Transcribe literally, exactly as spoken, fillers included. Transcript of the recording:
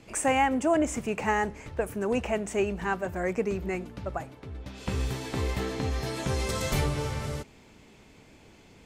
six A M, join us if you can, but from the Weekend team, have a very good evening. Bye-bye.